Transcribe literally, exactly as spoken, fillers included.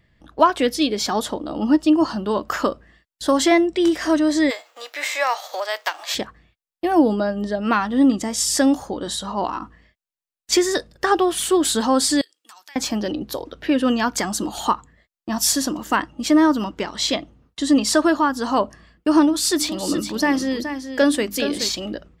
挖掘自己的小丑呢，我们会经过很多的课。首先第一课就是你必须要活在当下，因为我们人嘛，就是你在生活的时候啊，其实大多数时候是脑袋牵着你走的。譬如说你要讲什么话，你要吃什么饭，你现在要怎么表现，就是你社会化之后有很多事情我们不再是跟随自己的心的。